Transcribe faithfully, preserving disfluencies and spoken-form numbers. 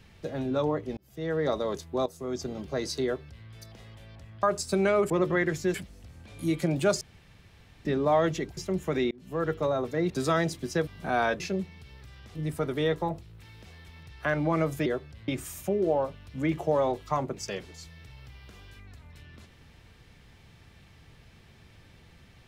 and lower in theory, although it's well frozen in place here. Parts to note, Wheelabrator system, you can adjust the large system for the vertical elevation, design specific uh, for the vehicle, and one of the, the four recoil compensators.